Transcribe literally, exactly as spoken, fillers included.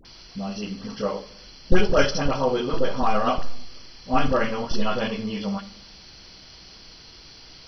nineteen control. Little blokes tend to hold it a little bit higher up. I'm very naughty and I don't even use all my